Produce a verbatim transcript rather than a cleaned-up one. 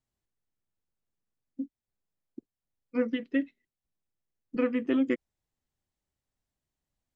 Repite, repite lo que